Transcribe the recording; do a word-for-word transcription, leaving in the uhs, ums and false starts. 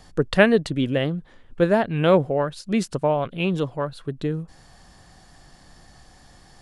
pretended to be lame, but that no horse, least of all an angel horse, would do.